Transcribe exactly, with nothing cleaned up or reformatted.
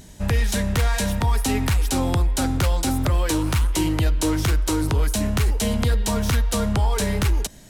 Ты сжигаешь мостик, что он так долго строил, и нет больше той злости, и нет больше той боли.